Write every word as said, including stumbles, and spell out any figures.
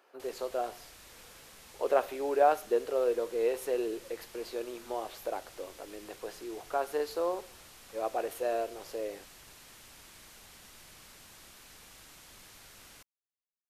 otras, otras figuras dentro de lo que es el expresionismo abstracto. También después si buscas eso, te va a aparecer, no sé...